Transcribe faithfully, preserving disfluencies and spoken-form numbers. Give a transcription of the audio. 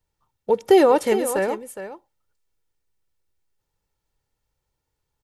어때요? 재밌어요?